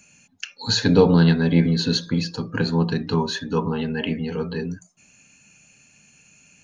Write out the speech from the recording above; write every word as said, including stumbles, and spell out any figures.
Усвідомлення на рівні суспільства призводить до усвідомлення на рівні родини.